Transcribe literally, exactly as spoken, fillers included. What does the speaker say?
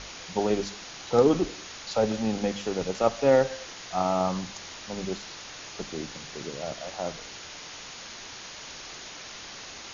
the latest code, so I just need to make sure that it's up there. Um, let me just quickly configure that. I have